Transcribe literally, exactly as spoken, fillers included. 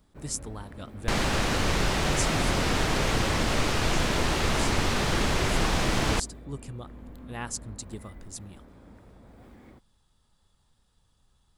This the lad got very First, look him up and ask him to give up his meal.